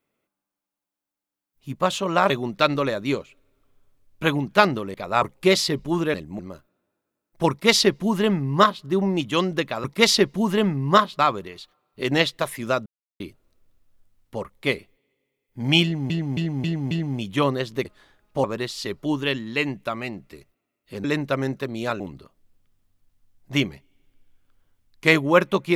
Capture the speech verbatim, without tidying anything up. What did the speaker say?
Y paso la preguntándole a Dios, preguntándole cada ¿por qué se pudre el mundo? ¿Por qué se pudren más de un millón de cadáveres? ¿Por qué se pudren más cadáveres en esta ciudad? ¿Por qué mil, mil, mil, mil, mil millones de pobres se pudren lentamente, en lentamente mi mundo? Dime, ¿qué huerto quieres?